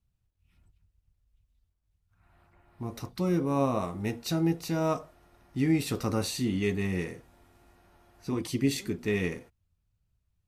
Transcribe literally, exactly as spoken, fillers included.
まあ、例えば、めちゃめちゃ由緒正しい家で、すごい厳しくて、